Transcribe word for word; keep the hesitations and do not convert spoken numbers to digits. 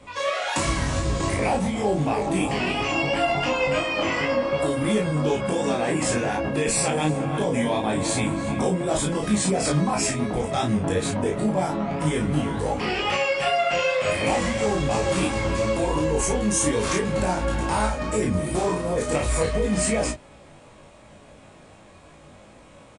Radio Martín, cubriendo toda la isla de San Antonio a Maicí, con las noticias más importantes de Cuba y el mundo. Radio Martín, por los once ochenta A M, por nuestras frecuencias